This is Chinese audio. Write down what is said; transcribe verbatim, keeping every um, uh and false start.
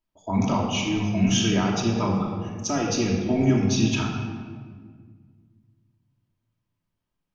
黄岛区红石崖街道的在建通用机场。